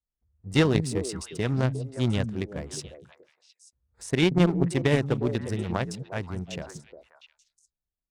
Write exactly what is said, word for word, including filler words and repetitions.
Делай все системно и не отвлекайся. В среднем у тебя это будет занимать один час.